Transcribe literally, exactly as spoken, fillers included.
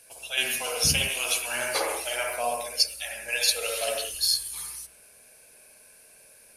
Played for the Saint Louis Rams, Atlanta Falcons, and Minnesota Vikings.